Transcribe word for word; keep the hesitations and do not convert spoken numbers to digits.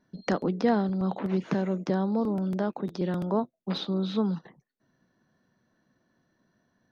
uhita ujyanwa ku bitaro bya Murunda kugira ngo usuzumwe